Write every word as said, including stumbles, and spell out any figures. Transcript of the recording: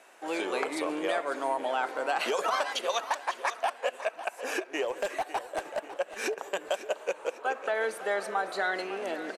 Absolutely. You're so, yeah. never normal after that. But there's there's my journey, and